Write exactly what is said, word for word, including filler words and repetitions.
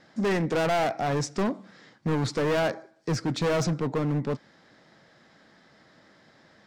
De entrar a, a esto, me gustaría, escuché hace poco en un podcast